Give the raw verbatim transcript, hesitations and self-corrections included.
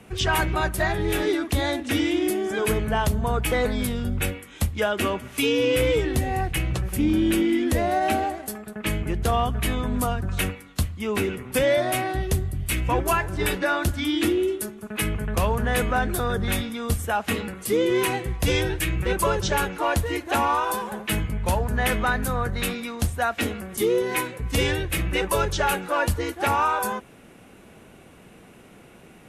Short mouth tell you you can't use, so when long mouth tell you, you go feel it, feel it. You talk too much, you will pay for what you don't eat. Go never know the use of it till, till the butcher cut it off. Go never know the use of it till, till the butcher cut it off.